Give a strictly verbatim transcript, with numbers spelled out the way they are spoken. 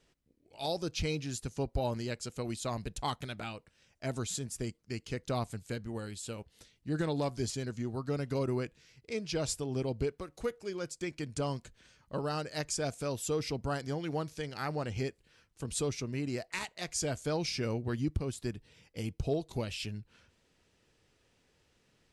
all the changes to football in the X F L we saw and been talking about ever since they, they kicked off in February. So you're going to love this interview. We're going to go to it in just a little bit. But quickly, let's dink and dunk around X F L social. Brian, the only one thing I want to hit from social media, at X F L Show, where you posted a poll question.